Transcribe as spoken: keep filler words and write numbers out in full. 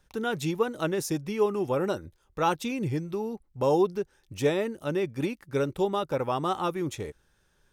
ભક્તના જીવન અને સિદ્ધિઓનું વર્ણન પ્રાચીન હિન્દુ, બૌદ્ધ, જૈન અને ગ્રીક ગ્રંથોમાં કરવામાં આવ્યું છે.